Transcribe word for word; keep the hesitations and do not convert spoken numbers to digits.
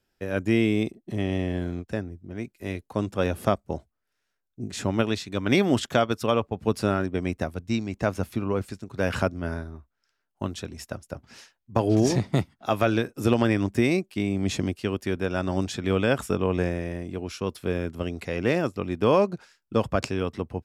עדי, נותן, נדמה לי, קונטרה יפה פה, שאומר לי שגם אני מושקע בצורה לא פרופורציונלית במיטב. עדי, מיטב זה אפילו לא אפס נקודה אחת מההון שלי, סתם, סתם. ברור, אבל זה לא מעניין אותי, כי מי שמכיר אותי יודע לאן ההון שלי הולך, זה לא לירושות ודברים כאלה, אז לא לדאוג, לא אכפת לי להיות לא